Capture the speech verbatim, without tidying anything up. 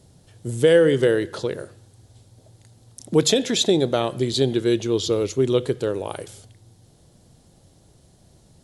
Very, very clear. What's interesting about these individuals, though, as we look at their life,